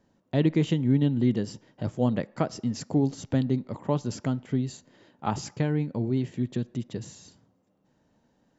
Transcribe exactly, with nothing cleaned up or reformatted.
Education union leaders have warned that cuts in school spending across the countries are scaring away future teachers